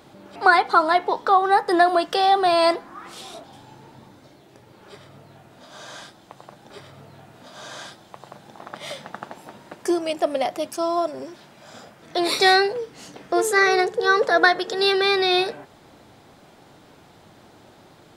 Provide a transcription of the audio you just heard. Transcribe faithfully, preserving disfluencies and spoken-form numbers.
Mãi phòng ai bộ câu nó từ nâng mấy kia mền. Cứ mình tầm mình lại thấy con. Ừ chăng. Ủa sai nâng nhóm thở bài bị cái nè mẹ nè.